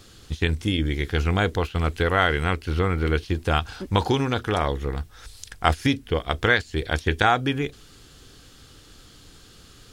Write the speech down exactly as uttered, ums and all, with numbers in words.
incentivi che casomai possono atterrare in altre zone della città, ma con una clausola: affitto a prezzi accettabili